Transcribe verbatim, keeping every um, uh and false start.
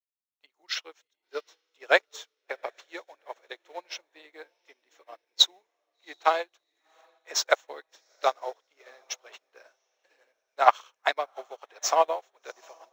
Die Gutschrift wird direkt per Papier und auf elektronischem Wege dem Lieferanten zugeteilt. Es erfolgt dann auch die entsprechende nach einmal pro Woche der Zahllauf und der Lieferant